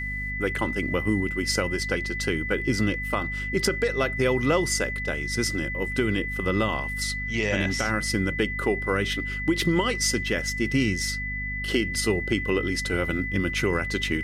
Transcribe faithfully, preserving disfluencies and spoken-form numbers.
they can't think, well, who would we sell this data to? But isn't it fun? It's a bit like the old LulzSec days, isn't it, of doing it for the laughs yes. and embarrassing the big corporation, which might suggest it is kids or people at least who have an immature attitude